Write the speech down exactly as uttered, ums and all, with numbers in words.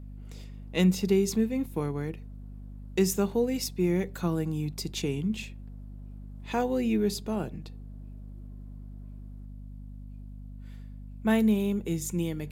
And today's moving forward, is the Holy Spirit calling you to change? How will you respond? My name is Nia McKenna.